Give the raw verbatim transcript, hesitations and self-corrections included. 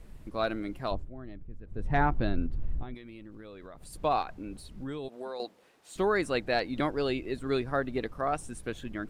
I'm glad I'm in California, because if this happened, I'm going to be in a really rough spot. And real world stories like that, you don't really, it's really hard to get across, especially during